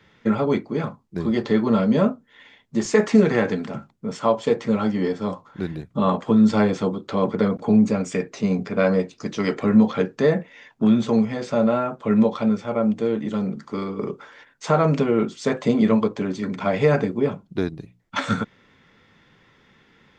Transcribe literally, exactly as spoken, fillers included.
하고 있고요. 네. 그게 되고 나면 이제 세팅을 해야 됩니다. 그 사업 세팅을 하기 위해서 네네. 어, 본사에서부터 그다음에 공장 세팅, 그다음에 그쪽에 벌목할 때 운송 회사나 벌목하는 사람들 이런 그 사람들 세팅 이런 것들을 지금 다 해야 되고요. 네네.